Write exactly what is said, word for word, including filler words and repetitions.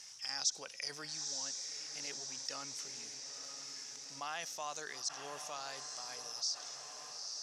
Ask whatever you want, and it will be done for you. My Father is glorified by this.